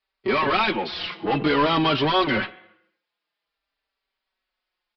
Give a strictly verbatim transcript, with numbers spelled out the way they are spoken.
Your rivals won't be around much longer.